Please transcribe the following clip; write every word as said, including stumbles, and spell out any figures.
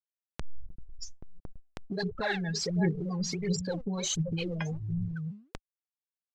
Локально всегда Новосибирская площадь.